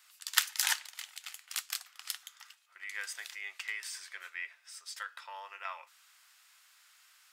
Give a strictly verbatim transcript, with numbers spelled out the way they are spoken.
Who do you guys think the encased is going to be? So start calling it out.